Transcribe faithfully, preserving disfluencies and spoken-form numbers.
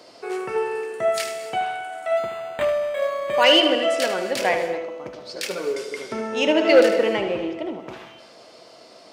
Five மினிட்ஸில் வந்து bridal makeup பண்ணுறோம் சார். இருபத்தி ஒரு திருநங்கைகளுக்கு நம்ம